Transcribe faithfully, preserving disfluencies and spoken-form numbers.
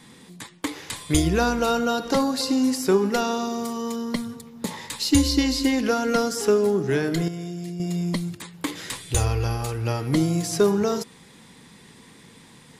咪啦啦啦哆西嗦啦，西西西啦啦嗦re咪，啦啦啦咪嗦啦。